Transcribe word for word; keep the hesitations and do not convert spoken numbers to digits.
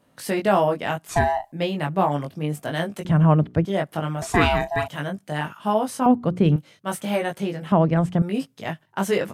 också idag att mina barn åtminstone inte kan ha något begrepp för när man säger att man kan inte ha saker och ting. Man ska hela tiden ha ganska mycket. Alltså